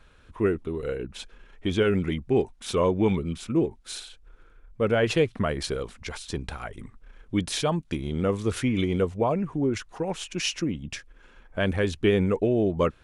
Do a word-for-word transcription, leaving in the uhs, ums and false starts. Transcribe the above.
quote the words, his only books are woman's looks. But I checked myself just in time, with something of the feeling of one who has crossed a street and has been all but